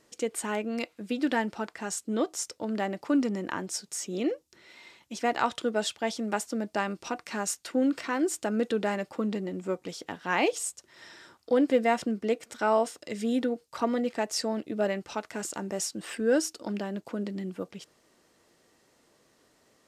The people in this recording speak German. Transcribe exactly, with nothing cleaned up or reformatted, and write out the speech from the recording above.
dir zeigen, wie du deinen Podcast nutzt, um deine Kundinnen anzuziehen. Ich werde auch darüber sprechen, was du mit deinem Podcast tun kannst, damit du deine Kundinnen wirklich erreichst. Und wir werfen einen Blick drauf, wie du Kommunikation über den Podcast am besten führst, um deine Kundinnen wirklich